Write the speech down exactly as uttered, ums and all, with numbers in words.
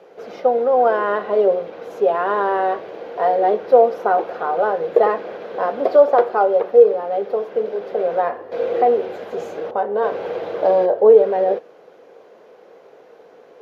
松肉啊，还有虾啊，呃，来做烧烤啦，你知道？啊，不做烧烤也可以啦，来做定不错的啦，看你自己喜欢啦。呃，我也买了。